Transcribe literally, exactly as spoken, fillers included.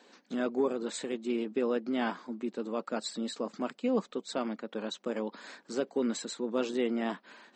города среди бела дня убит адвокат Станислав Маркелов, тот самый, который оспаривал законность освобождения